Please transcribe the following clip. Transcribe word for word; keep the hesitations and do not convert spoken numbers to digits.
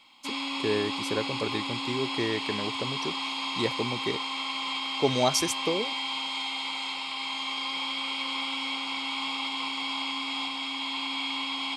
que quisiera compartir contigo que, que me gusta mucho. Y es como que, como haces todo,